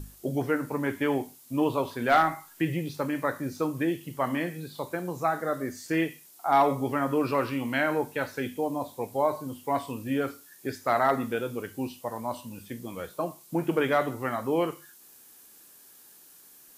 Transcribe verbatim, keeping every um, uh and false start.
O governo prometeu nos auxiliar, pedimos também para aquisição de equipamentos e só temos a agradecer ao governador Jorginho Melo, que aceitou a nossa proposta e nos próximos dias estará liberando recursos para o nosso município de Andrés. Então, muito obrigado, governador.